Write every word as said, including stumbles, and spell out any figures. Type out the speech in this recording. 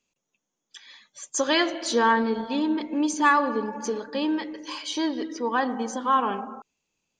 Tettɣiḍ ttjaṛa n llim, mi s-ɛawden ttelqim, teḥced, tuɣal d isɣaṛen.